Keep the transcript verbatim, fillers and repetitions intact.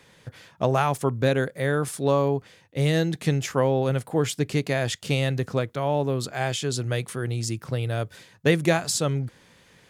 allow for better airflow and control. And of course, the Kick Ash can to collect all those ashes and make for an easy cleanup. They've got some